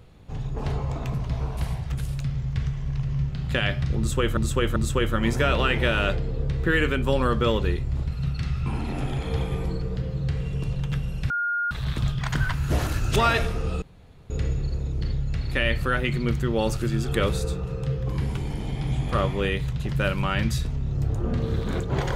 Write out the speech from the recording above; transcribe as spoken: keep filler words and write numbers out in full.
Okay, we'll just wait for him, just wait for him, just wait for him. He's got like a period of invulnerability. What? Okay, forgot he can move through walls because he's a ghost. Should probably keep that in mind.